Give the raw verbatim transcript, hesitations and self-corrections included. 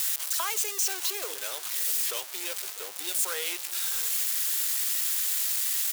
I think so too. You know, don't be don't be afraid.